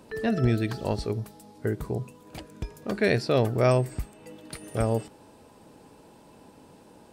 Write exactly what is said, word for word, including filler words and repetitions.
And the music is also very cool. Okay, so Valve, Valve.